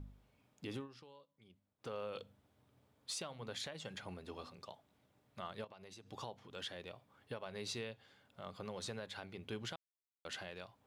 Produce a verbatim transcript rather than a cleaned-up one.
也就是说你的项目的筛选成本就会很高啊，要把那些不靠谱的筛掉，要把那些呃可能我现在产品对不上要拆掉